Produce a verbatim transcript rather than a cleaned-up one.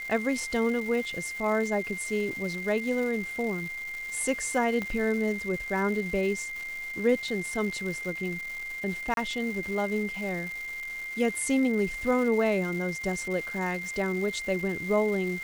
every stone of which, as far as I could see, was regular in form, six-sided pyramids with rounded base, rich and sumptuous-looking, and fashioned with loving care, yet seemingly thrown away on those desolate crags down which they went rolling